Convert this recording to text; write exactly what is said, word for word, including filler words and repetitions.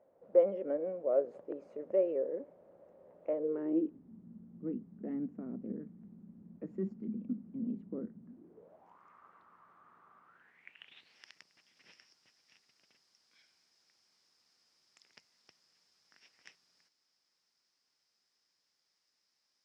Benjamin was the surveyor, and my great-grandfather assisted him in his work.